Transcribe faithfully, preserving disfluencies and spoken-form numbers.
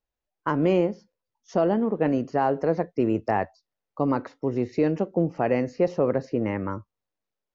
A més, solen organitzar altres activitats, com exposicions o conferències sobre cinema.